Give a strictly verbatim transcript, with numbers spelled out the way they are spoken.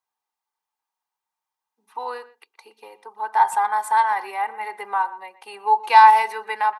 वो ठीक है, तो बहुत आसान आसान आ रही है यार मेरे दिमाग में कि वो क्या है जो बिना